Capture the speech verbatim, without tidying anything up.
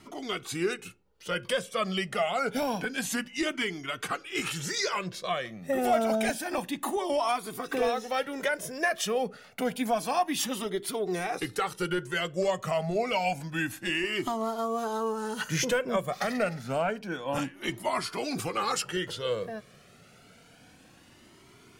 Erzählt? Seit gestern legal? Ja. Dann ist das Ihr Ding, da kann ich Sie anzeigen. Ja. Du wolltest doch gestern noch die Kuroase verklagen, weil du einen ganzen Nacho durch die Wasabi-Schüssel gezogen hast. Ich dachte, das wäre Guacamole auf dem Buffet. Aua, aua, aua. Die standen auf der anderen Seite und... Ich war stoned von Arschkekse. Ja.